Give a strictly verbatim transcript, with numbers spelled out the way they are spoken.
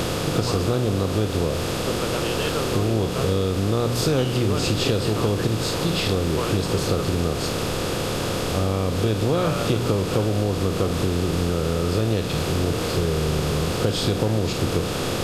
осознанием на бэ два. Вот. На цэ один сейчас около тридцати человек вместо ста тринадцати. А бэ два, тех, кого можно как бы занять вот, в качестве помощников,